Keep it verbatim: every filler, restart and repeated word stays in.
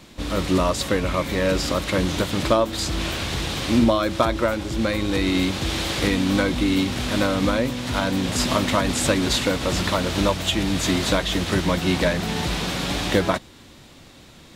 Over the last three and a half years I've trained in different clubs. My background is mainly in no-gi and M M A, and I'm trying to take the strip as a kind of an opportunity to actually improve my gi game. Go back